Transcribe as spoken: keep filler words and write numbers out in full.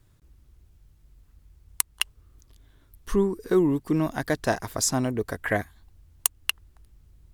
Puw awuruku no akata afasan no do kakra.